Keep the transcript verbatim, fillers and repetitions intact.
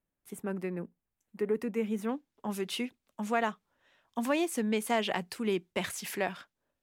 qui se moquent de nous. De l'autodérision, en veux-tu, en voilà. Envoyez ce message à tous les persifleurs.